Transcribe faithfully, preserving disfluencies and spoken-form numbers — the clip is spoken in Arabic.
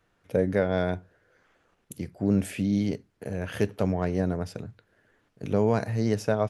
محتاجة يكون في آه، خطة معينة مثلا، اللي هو هي ساعة